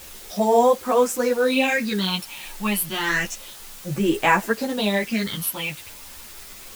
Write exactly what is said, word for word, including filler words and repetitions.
whole pro-slavery argument was that the African American enslaved